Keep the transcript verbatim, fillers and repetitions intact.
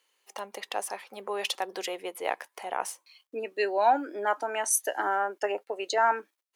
W tamtych czasach nie było jeszcze tak dużej wiedzy jak teraz. Nie było, natomiast tak jak powiedziałam,